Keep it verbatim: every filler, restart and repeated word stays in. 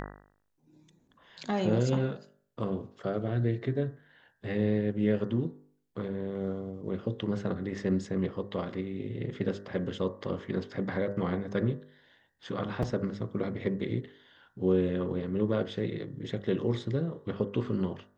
ف ايوه صح. اه فبعد كده آه بياخدوه آه ويحطوا مثلا عليه سمسم، يحطوا عليه، في ناس بتحب شطة، في ناس بتحب حاجات معينة تانية، شو على حسب مثلا كل واحد بيحب ايه. و- ويعملوه بقى بشيء بشكل القرص ده ويحطوه في النار.